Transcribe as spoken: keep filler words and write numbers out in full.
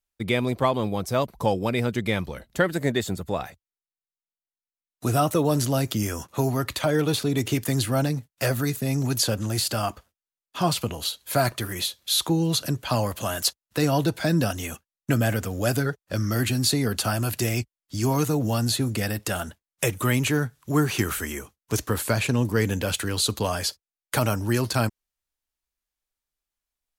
The gambling problem wants help? Call one eight hundred gambler. Terms and conditions apply. Without the ones like you, who work tirelessly to keep things running, everything would suddenly stop. Hospitals, factories, schools, and power plants, they all depend on you. No matter the weather, emergency, or time of day, you're the ones who get it done. At Grainger, we're here for you with professional-grade industrial supplies. Count on real-time